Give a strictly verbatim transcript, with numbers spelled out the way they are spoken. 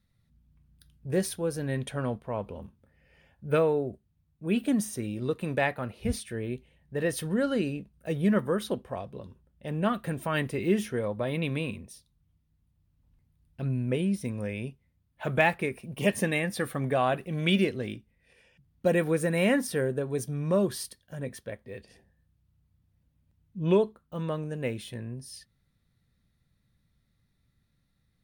This was an internal problem, though we can see, looking back on history, that it's really a universal problem and not confined to Israel by any means. Amazingly, Habakkuk gets an answer from God immediately, but it was an answer that was most unexpected. Look among the nations